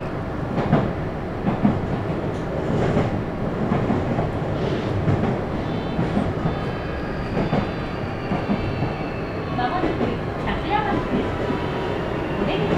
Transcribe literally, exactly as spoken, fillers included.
まもなく桜山です。